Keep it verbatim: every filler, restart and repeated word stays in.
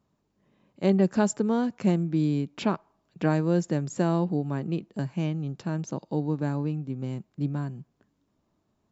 and the customer can be truck drivers themselves who might need a hand in times of overwhelming demand demand